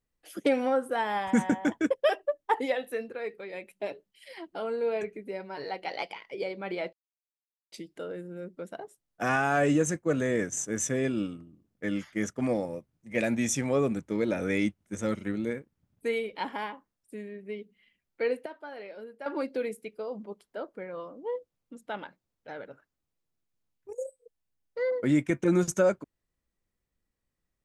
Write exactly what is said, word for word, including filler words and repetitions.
Fuimos a ahí al centro de Coyoacán, a un lugar que se llama La Calaca, y hay mariachi y todas esas cosas. Ay, ya sé cuál es. Es el, el que es como grandísimo donde tuve la date, esa horrible. Sí, ajá, sí, sí, sí. Pero está padre, o sea, está muy turístico un poquito, pero eh, no está mal, la verdad. Oye, ¿qué tal no estaba